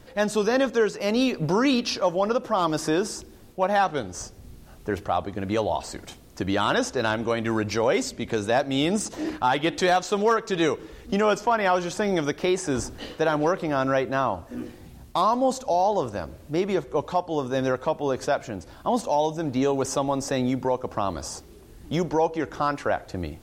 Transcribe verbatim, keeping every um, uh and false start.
And so then if there's any breach of one of the promises, what happens? There's probably going to be a lawsuit, to be honest, and I'm going to rejoice because that means I get to have some work to do. You know, it's funny, I was just thinking of the cases that I'm working on right now. Almost all of them, maybe a, a couple of them, there are a couple of exceptions, almost all of them deal with someone saying, you broke a promise. You broke your contract to me.